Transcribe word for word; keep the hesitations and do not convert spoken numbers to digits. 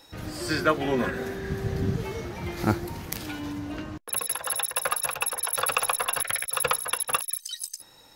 Siz de bulunun. Heh.